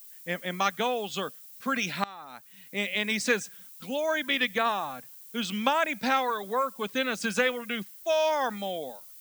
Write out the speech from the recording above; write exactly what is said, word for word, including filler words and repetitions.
and, and my goals are pretty high. And, and he says, glory be to God, whose mighty power at work within us is able to do far more